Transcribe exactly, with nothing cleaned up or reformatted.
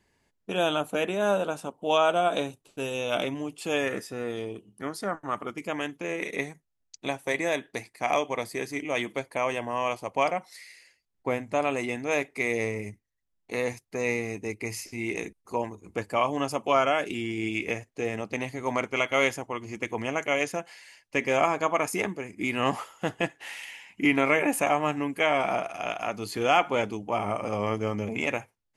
Mira, en la feria de la Zapuara, este, hay mucho, se, ¿cómo se llama? Prácticamente es la feria del pescado, por así decirlo. Hay un pescado llamado la Zapuara. Cuenta la leyenda de que, este, de que si eh, com- pescabas una zapuara y este, no tenías que comerte la cabeza, porque si te comías la cabeza, te quedabas acá para siempre y no, y no regresabas más nunca a, a- a tu ciudad, pues a tu, a- a donde, donde vinieras.